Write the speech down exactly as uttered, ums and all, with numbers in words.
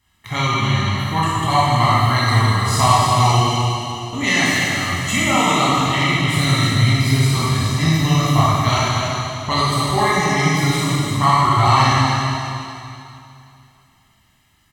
Code, man. Of course, we're talking about our friends over at Solid Gold. Let me ask you, did you know that up to eighty percent of the immune system is influenced by the gut? Whether supporting the immune system with proper diet,